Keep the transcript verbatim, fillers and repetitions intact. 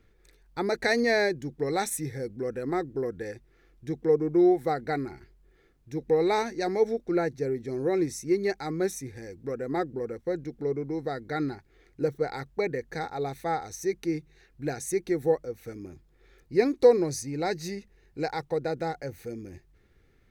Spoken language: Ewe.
Ame kae nye dukplɔla si he gblɔɖemagblɔɖe dukplɔɖoɖo va Ghana? Dukplɔla Yamevukula Jerry John Rawlings ye nye ame si he gblɔɖemagblɔɖe ƒe dukplɔɖoɖo va Ghana le ƒe akpe ɖeka alafa asieke blaasieke vɔ eve me. Ye ŋutɔ nɔ zi la dzi le akɔdada eve me.